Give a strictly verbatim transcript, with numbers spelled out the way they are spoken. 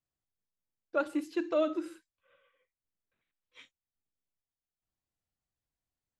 Tu assiste todos.